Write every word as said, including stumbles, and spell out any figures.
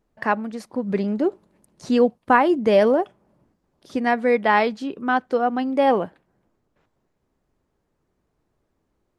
acabam descobrindo que o pai dela, que na verdade matou a mãe dela.